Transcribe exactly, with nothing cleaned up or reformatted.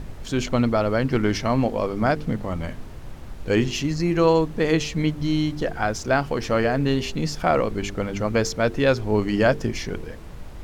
حفظش کنه، بنابراین جلوی شما مقاومت میکنه. داری چیزی رو بهش میگی که اصلا خوشایندش نیست خرابش کنه، چون قسمتی از هویتش شده.